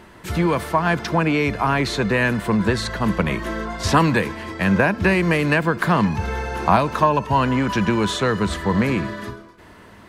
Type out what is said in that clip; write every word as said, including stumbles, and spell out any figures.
You a five twenty-eight i sedan from this company. Someday, and that day may never come, I'll call upon you to do a service for me.